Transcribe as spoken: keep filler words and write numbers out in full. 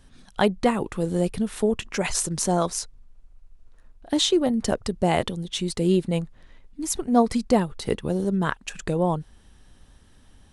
I doubt whether they can afford to dress themselves." As she went up to bed on the Tuesday evening, Miss Macnulty doubted whether the match would go on.